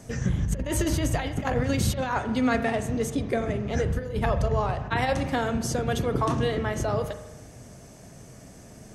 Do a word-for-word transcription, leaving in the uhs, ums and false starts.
So this is just, I just got to really show out and do my best and just keep going, and it really helped a lot. I have become so much more confident in myself.